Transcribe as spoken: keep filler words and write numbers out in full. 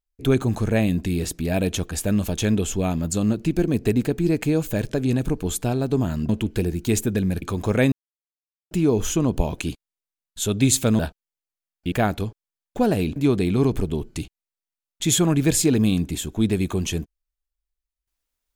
I tuoi concorrenti e spiare ciò che stanno facendo su Amazon ti permette di capire che offerta viene proposta alla domanda. Tutte le richieste del mercato concorrenti o sono pochi. Soddisfano il mercato? Qual è il dio dei loro prodotti? Ci sono diversi elementi su cui devi concentrarti.